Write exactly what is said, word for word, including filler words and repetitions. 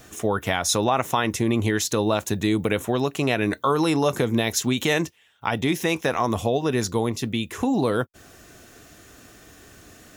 forecast. So a lot of fine tuning here still left to do. But if we're looking at an early look of next weekend, I do think that on the whole, it is going to be cooler.